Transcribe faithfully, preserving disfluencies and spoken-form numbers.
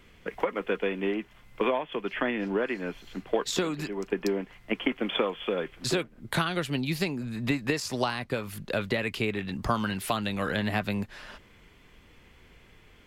equipment that they need, but also the training and readiness. It's important so to do what they do and, and keep themselves safe. So, Congressman, you think th- this lack of, of dedicated and permanent funding or and having